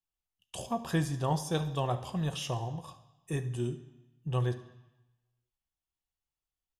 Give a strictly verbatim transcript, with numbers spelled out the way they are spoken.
Trois présidents servent dans la première chambre et deux dans les